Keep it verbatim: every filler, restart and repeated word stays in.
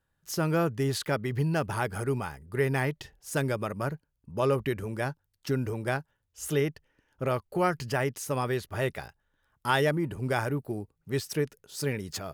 सँग देशका विभिन्न भागहरूमा ग्रेनाइट, सङ्गमरमर, बलौटे ढुङ्गा, चुनढुङ्गा, स्लेट र क्वार्टजाइट समावेश भएका आयामी ढुङ्गाहरूको विस्तृत श्रेणी छ।